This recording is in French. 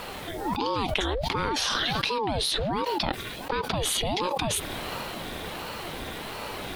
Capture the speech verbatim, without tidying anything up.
Il grimpait qui me souhaite pas passer la peste.